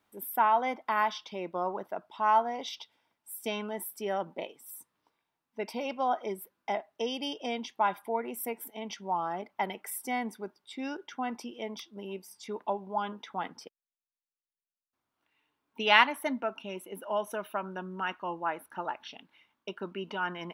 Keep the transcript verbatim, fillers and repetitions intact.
It's a solid ash table with a polished stainless steel base. The table is eighty inch by forty-six inch wide and extends with two twenty inch leaves to a one twenty. The Addison bookcase is also from the Michael Weiss collection. It could be done in